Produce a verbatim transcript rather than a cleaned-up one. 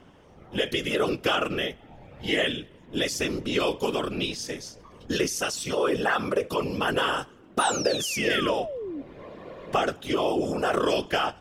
Le pidieron carne y él les envió codornices. Les sació el hambre con maná, pan del cielo. Partió una roca